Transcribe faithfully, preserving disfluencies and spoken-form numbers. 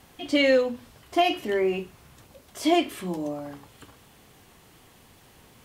Take two, take three, take four.